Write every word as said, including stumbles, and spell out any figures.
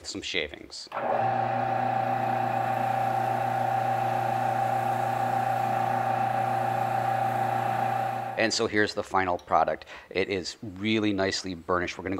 some shavings. And so here's the final product. It is really nicely burnished. We're going to go